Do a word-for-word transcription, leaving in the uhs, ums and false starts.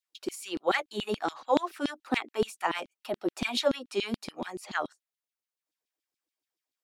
to see what eating a whole food plant-based diet can potentially do to one's health.